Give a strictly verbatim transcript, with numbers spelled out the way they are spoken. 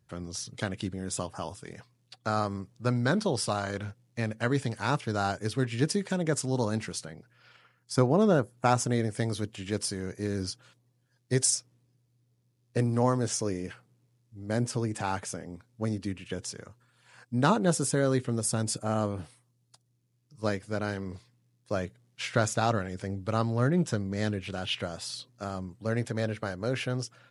and kind of keeping yourself healthy. Um, the mental side and everything after that is where jiu-jitsu kind of gets a little interesting. So one of the fascinating things with jiu-jitsu is it's enormously mentally taxing when you do jiu-jitsu. Not necessarily from the sense of like that I'm like stressed out or anything, but I'm learning to manage that stress, um, learning to manage my emotions,